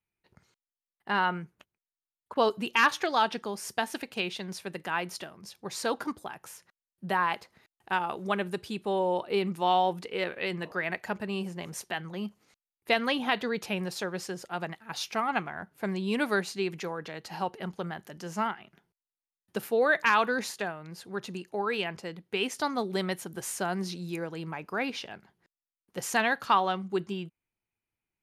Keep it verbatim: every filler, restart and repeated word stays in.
Um, quote, the astrological specifications for the guide stones were so complex that uh, one of the people involved in, in the granite company, his name's Fenley, Fenley had to retain the services of an astronomer from the University of Georgia to help implement the design. The four outer stones were to be oriented based on the limits of the sun's yearly migration. The center column would need